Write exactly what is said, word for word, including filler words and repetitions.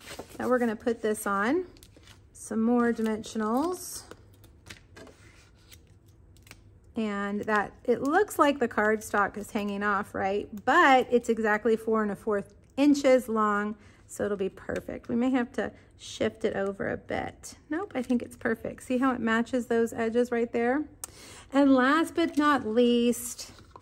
Now we're gonna put this on some more dimensionals. And that, it looks like the cardstock is hanging off, right? But it's exactly four and a fourth inches long, so it'll be perfect. We may have to shift it over a bit. Nope, I think it's perfect. See how it matches those edges right there? And last but not least,